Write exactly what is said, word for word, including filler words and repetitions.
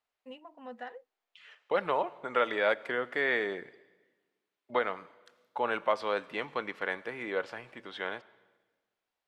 feminismo como tal? Pues no, en realidad creo que, bueno, con el paso del tiempo en diferentes y diversas instituciones